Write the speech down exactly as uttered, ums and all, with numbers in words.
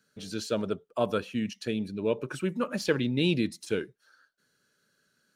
as some of the other huge teams in the world because we've not necessarily needed to.